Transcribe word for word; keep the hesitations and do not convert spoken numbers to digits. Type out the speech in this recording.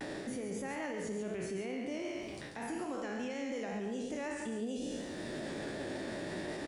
En sala del señor presidente, así como también de las ministras y ministros